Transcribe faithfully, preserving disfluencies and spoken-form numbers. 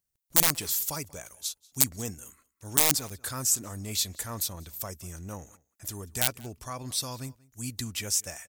We don't just fight battles, we win them. Marines are the constant our nation counts on to fight the unknown. And through adaptable problem solving, we do just that.